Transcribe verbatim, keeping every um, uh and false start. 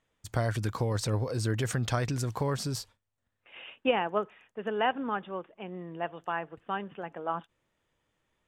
as part of the course? Or is there different titles of courses? Yeah, well, there's eleven modules in level five, which sounds like a lot.